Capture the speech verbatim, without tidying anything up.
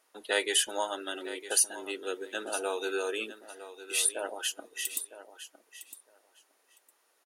که اگه شما هم منو میپسندید و بهم علاقه دارین بیشتر آشنا بشید.